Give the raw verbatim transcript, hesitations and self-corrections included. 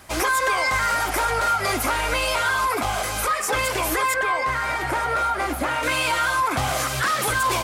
Come on, come on and turn me on. Touch me, set me, come on and turn me on. I'm so